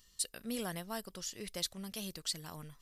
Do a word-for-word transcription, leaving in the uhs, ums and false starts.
Millainen vaikutus yhteiskunnan kehityksellä on